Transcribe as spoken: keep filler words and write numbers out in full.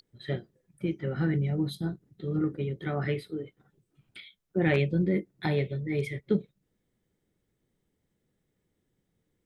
O sea, te, te vas a venir a gozar todo lo que yo trabajé y sudé. Pero ahí es donde, ahí es donde dices tú,